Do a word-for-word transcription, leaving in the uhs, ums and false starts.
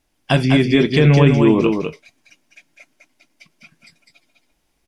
Ad yidir kan wayyur.